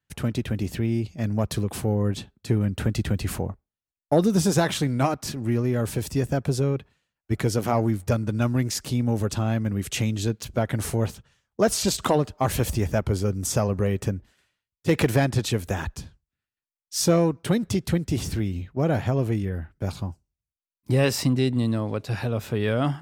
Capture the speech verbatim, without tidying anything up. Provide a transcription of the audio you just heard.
twenty twenty-three and what to look forward to in twenty twenty-four. Although this is actually not really our fiftieth episode because of how we've done the numbering scheme over time and we've changed it back and forth, let's just call it our fiftieth episode and celebrate and take advantage of that. So twenty twenty-three, what a hell of a year, Bertrand. Yes, indeed. You know, what a hell of a year.